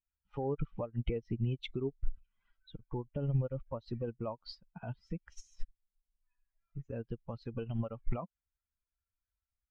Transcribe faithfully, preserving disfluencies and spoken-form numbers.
four volunteers in each group, so total number of possible blocks are six. These are the possible number of blocks.